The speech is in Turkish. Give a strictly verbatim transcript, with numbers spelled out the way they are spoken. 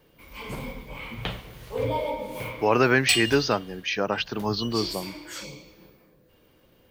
Bu arada benim şeyde hızlandı yani bir şey araştırma hızım da hızlandı.